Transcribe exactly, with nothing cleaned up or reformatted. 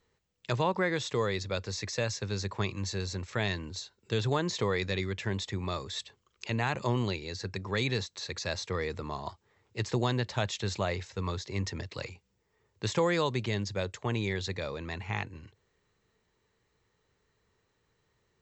Of all Gregor's stories about the success of his acquaintances and friends, there's one story that he returns to most. And not only is it the greatest success story of them all, it's the one that touched his life the most intimately. The story all begins about twenty years ago in Manhattan.